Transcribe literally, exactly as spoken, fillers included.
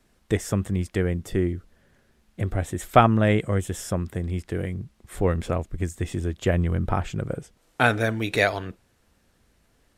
this something he's doing to impress his family, or is this something he's doing for himself because this is a genuine passion of his? And then we get on